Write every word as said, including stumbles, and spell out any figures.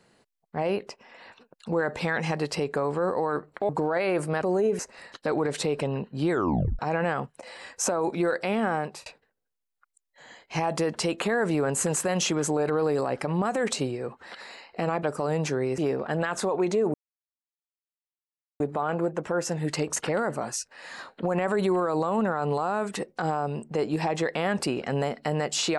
right? Where a parent had to take over, or, or grave medical leaves that would have taken years. I don't know. So your aunt had to take care of you, and since then she was literally like a mother to you. And I had medical injuries to you, and that's what we do. We bond with the person who takes care of us. Whenever you were alone or unloved, um, that you had your auntie, and that and that she